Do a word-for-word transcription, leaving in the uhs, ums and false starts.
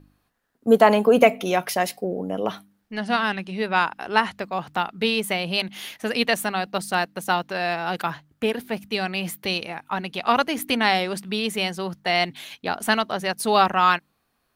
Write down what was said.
mitä niin kuin itsekin jaksaisi kuunnella. No se on ainakin hyvä lähtökohta biiseihin. Sä itse sanoit tuossa, että sä oot ä, aika perfektionisti ainakin artistina ja just biisien suhteen ja sanot asiat suoraan.